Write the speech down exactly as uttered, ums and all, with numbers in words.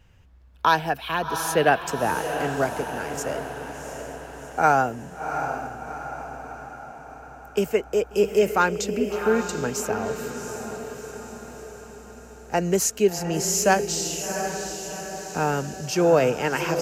I have had to sit up to that and recognize it. Um, if it, it, if I'm to be true to myself, and this gives me such um, joy, and I have